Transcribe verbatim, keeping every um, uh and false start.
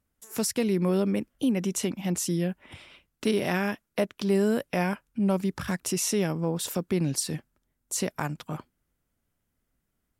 forskellige måder, men en af de ting, han siger, det er, at glæde er, når vi praktiserer vores forbindelse til andre.